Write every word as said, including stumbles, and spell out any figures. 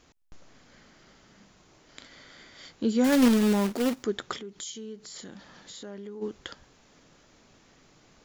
я не могу подключиться салют